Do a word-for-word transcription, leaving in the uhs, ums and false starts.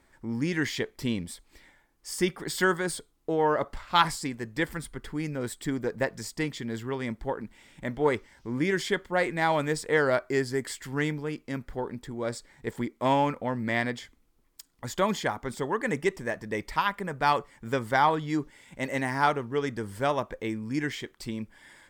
leadership teams. Secret Service or a posse, the difference between those two, that, that distinction is really important. And boy, leadership right now in this era is extremely important to us if we own or manage a stone shop. And so we're going to get to that today, talking about the value and, and how to really develop a leadership team.